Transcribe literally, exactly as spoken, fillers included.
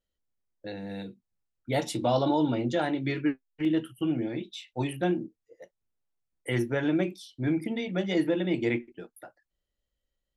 E, Gerçi bağlama olmayınca hani birbiriyle tutunmuyor hiç. O yüzden ezberlemek mümkün değil. Bence ezberlemeye gerek de yok zaten.